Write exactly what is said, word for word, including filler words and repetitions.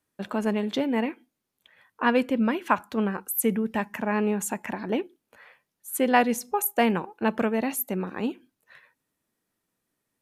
Qualcosa del genere? Avete mai fatto una seduta cranio-sacrale? Se la risposta è no, la provereste mai?